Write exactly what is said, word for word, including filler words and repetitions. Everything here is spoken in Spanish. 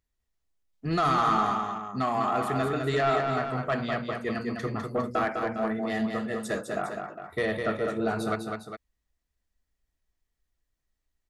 No, no, al final del día una compañía pues tiene mucho más contacto, movimientos, etcétera, que estas freelancers.